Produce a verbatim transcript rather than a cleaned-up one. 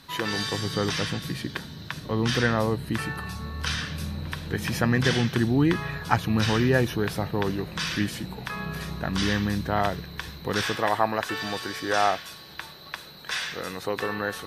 de un profesor de educación física o de un entrenador físico. Precisamente contribuir a su mejoría y su desarrollo físico, también mental. Por eso trabajamos la psicomotricidad. Pero nosotros no es